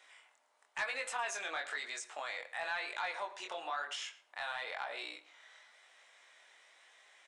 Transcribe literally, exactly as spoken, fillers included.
I mean, it ties into my previous point, and I, I hope people march, and I, I